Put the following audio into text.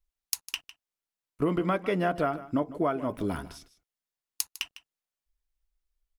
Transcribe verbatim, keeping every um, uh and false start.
Rombe mag Kenyatta nokwal Northlands.